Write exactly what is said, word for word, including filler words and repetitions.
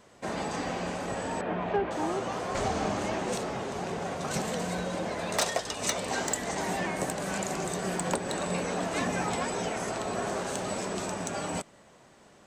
So cool.